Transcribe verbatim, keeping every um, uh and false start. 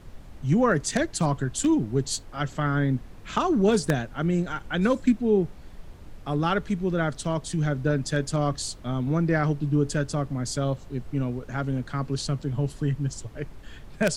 you are a tech talker too, which I find. How was that? I mean, I, I know people, a lot of people that I've talked to have done TED Talks. Um, one day I hope to do a TED Talk myself, if, you know, having accomplished something, hopefully in this life. That's